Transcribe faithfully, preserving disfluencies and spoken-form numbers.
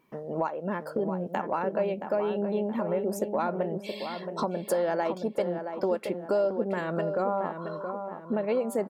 ไหวมากขึ้นแต่ว่าก็ยังก็ยิ่งยิ่งทำให้รู้สึกว่ามันพอมันเจออะไรที่เป็นตัวทริกเกอร์ขึ้นมามันก็มันก็มันก็ยังเซน